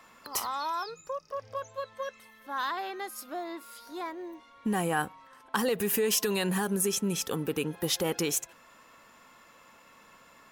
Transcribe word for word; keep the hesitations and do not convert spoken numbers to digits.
Oh, put, put, put, put, put, feines Wölfchen. Naja, alle Befürchtungen haben sich nicht unbedingt bestätigt.